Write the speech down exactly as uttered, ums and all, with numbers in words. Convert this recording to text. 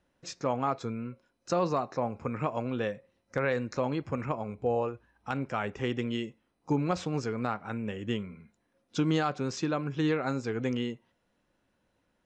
chitlonga chun chawza tlong phunra ong le karen tlongi phunra ong pol an kai theidingi kumnga sung zirnak an nei ding chumia chun silam hlir an zirdingi